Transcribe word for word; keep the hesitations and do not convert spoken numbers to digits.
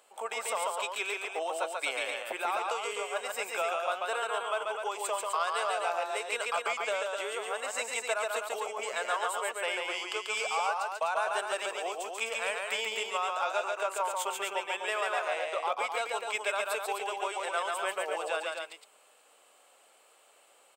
कुछ सॉन्ग की क्लिप हो सकती है। फिलहाल तो जो हनी सिंह का पंद्रह नवंबर को कोई सॉन्ग आने वाला है, लेकिन अभी तक जो हनी सिंह की तरफ से कोई भी अनाउंसमेंट नहीं हुई, क्योंकि आज बारह जनवरी हो चुकी है एंड तीन दिन बाद अगर उनका सॉन्ग सुनने को मिलने वाला है तो अभी तक उनकी तरफ से कोई ना कोई अनाउंसमेंट हो जाने